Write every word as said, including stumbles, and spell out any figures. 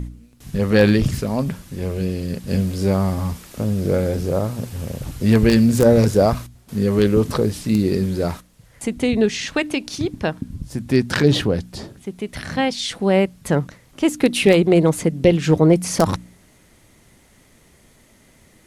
Il y avait Alexandre, il y avait Emza, pas Emza Lazare, euh, il y avait Emza Lazare, il y avait l'autre ici, Emza. C'était une chouette équipe. C'était très chouette. C'était très chouette. Qu'est-ce que tu as aimé dans cette belle journée de sortie ?